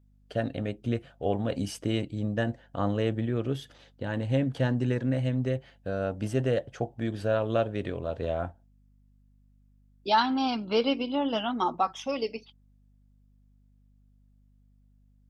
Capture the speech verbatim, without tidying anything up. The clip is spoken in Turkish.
emekli olma isteğinden anlayabiliyoruz. Yani hem kendilerine hem de e, bize de çok büyük zararlar veriyorlar ya. Yani verebilirler ama bak şöyle bir